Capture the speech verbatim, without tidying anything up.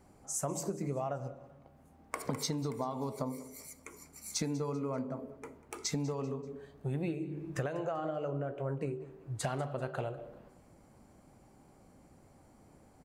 సంస్కృతికి వారధి చిందు భాగవతం, చిందోళ్ళు అంటాం, చిందోళ్ళు ఇవి తెలంగాణలో ఉన్నటువంటి జానపద కళలు.